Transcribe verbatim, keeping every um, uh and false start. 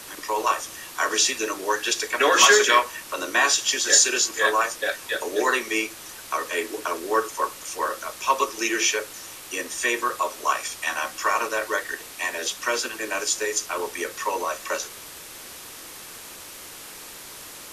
I'm pro-life. I received an award just a couple Nor of months ago you. from the Massachusetts yeah. Citizen yeah. for Life, yeah. Yeah. awarding yeah. me a, a, an award for, for a public leadership in favor of life. And I'm proud of that record. And as President of the United States, I will be a pro-life president.